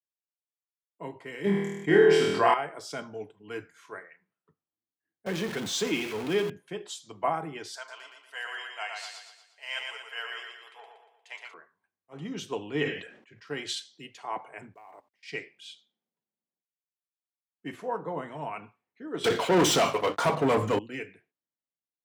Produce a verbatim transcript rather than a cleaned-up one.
Okay, here's the dry assembled lid frame. As you can see, the lid fits the body assembly very nicely and with very little tinkering. I'll use the lid to trace the top and bottom shapes. Before going on, here is a close-up of a couple of the lid